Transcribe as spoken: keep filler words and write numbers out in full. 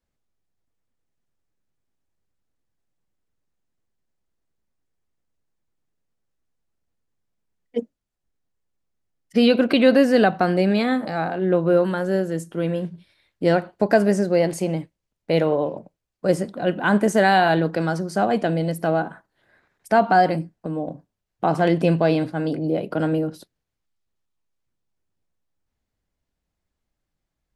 Sí, yo creo que yo desde la pandemia ah, lo veo más desde streaming. Ya pocas veces voy al cine, pero pues al- antes era lo que más se usaba y también estaba, estaba padre como pasar el tiempo ahí en familia y con amigos.